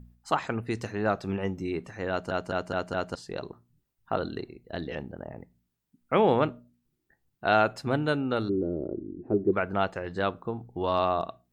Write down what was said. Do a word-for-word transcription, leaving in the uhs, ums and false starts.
صح انه في تحليلات من عندي تحليلات ثلاثة يلا هذا اللي اللي عندنا يعني. عموما اتمنى ان الحلقه بعد نالت اعجابكم و